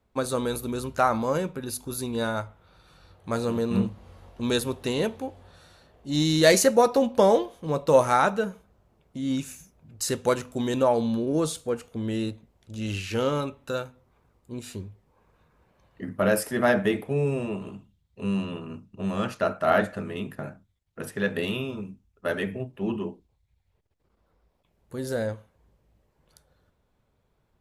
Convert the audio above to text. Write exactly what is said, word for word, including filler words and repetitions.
mais ou menos do mesmo tamanho, para eles cozinhar mais ou menos Uhum. no mesmo tempo. E aí você bota um pão, uma torrada, e f- você pode comer no almoço, pode comer de janta, enfim. E parece que ele vai bem com um, um lanche da tarde também, cara. Parece que ele é bem. Vai bem com tudo. Pois é.